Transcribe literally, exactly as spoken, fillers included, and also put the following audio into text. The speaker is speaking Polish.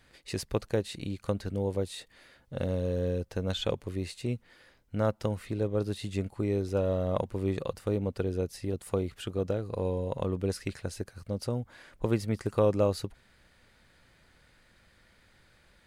się spotkać i kontynuować te nasze opowieści. Na tą chwilę bardzo Ci dziękuję za opowieść o Twojej motoryzacji, o Twoich przygodach, o, o lubelskich klasykach nocą. Powiedz mi tylko dla osób,